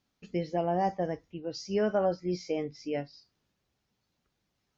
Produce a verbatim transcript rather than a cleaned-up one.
des de la data d'activació de les llicències.